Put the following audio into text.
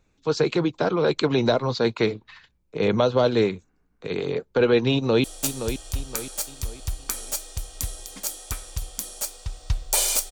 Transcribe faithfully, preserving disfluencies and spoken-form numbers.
pues hay que evitarlo, hay que blindarnos, hay que, eh, más vale eh, prevenir, no ir, no ir, no ir, no ir.